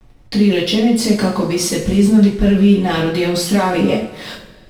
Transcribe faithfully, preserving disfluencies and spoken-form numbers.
Tri rečenice kako bi se priznali prvi narodi Australije.